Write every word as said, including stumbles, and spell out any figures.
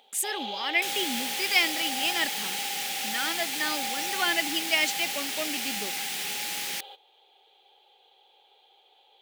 Sir, warranty ಮುಗ್ದಿದೆ ಅಂದ್ರೆ ಏನರ್ಥ? ನಾನದ್ನ ಒಂದು ವಾರದ ಹಿಂದೆ ಅಷ್ಟೇ ಕೊಂಡ್ಕೊಂಡಿದ್ದು.